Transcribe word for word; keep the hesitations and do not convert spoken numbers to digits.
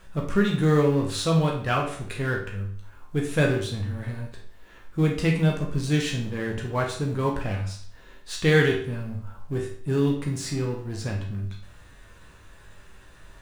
A pretty girl of somewhat doubtful character, with feathers in her hat, who had taken up a position there to watch them go past, stared at them with ill-concealed resentment.